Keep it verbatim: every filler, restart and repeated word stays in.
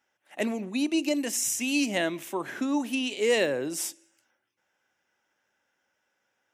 And when we begin to see him for who he is,